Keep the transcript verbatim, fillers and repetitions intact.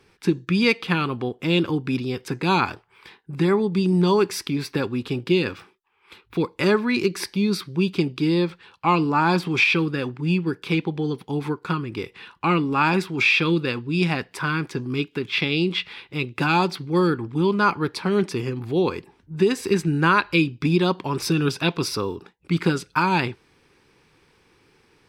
to be accountable and obedient to God. There will be no excuse that we can give. For every excuse we can give, our lives will show that we were capable of overcoming it. Our lives will show that we had time to make the change, and God's word will not return to him void. This is not a beat up on sinners episode, because I